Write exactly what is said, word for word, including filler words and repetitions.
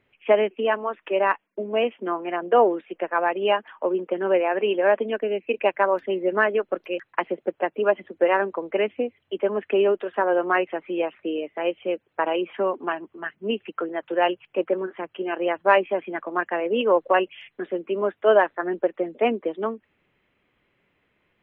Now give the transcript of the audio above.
xa decíamos que era un mes, non, eran dous, e que acabaría o vinte e nove de abril. Agora teño que decir que acaba o seis de maio porque as expectativas se superaron con creces e temos que ir outro sábado máis ás Illas Cíes, a ese paraíso ma- magnífico e natural que temos aquí nas Rías Baixas e na comarca de Vigo, o cual nos sentimos todas tamén pertencentes, non?